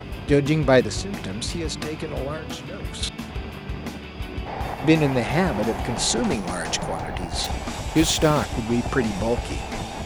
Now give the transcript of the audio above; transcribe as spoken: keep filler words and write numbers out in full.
Judging by the symptoms, he has taken a large dose. Been in the habit of consuming large quantities. His stock would be pretty bulky.